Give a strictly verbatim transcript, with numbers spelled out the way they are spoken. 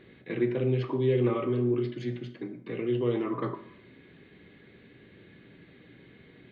Herritarren eskubideak nabarmen murriztu zituzten, terrorismoaren aurkako